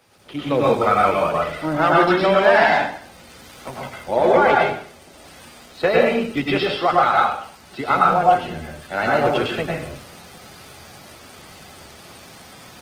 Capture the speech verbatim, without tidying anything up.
Novo canal vai. How would you know that? All right. Say you just struck out. See, I'm watching, and I know what you're thinking.